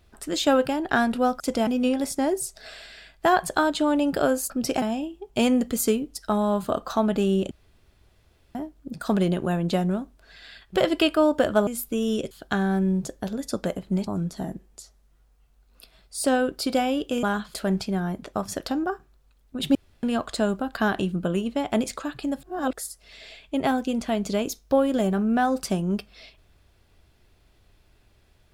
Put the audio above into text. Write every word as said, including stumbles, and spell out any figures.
to the show again, and welcome to any new listeners that are joining us today in the pursuit of comedy, comedy knitwear in general. A bit of a giggle, bit of a the and a little bit of knit content. So today is the twenty-ninth of September, which means only October, can't even believe it, and it's cracking the flags in Elgin Town today. It's boiling, I'm melting.